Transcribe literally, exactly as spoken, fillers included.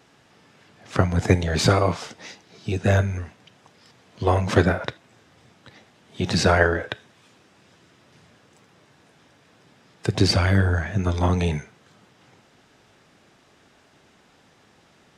from within yourself, you then long for that. You desire it. The desire and the longing